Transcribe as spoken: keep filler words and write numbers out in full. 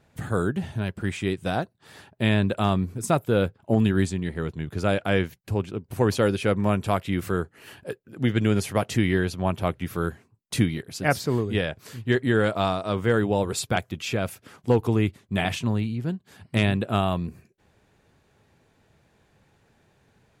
heard, and I appreciate that. And um, it's not the only reason you're here with me, because I, I've told you before we started the show, I want to talk to you for, we've been doing this for about two years. I want to talk to you for two years. It's, Absolutely. Yeah. You're, you're a, a very well-respected chef locally, nationally even. And, um,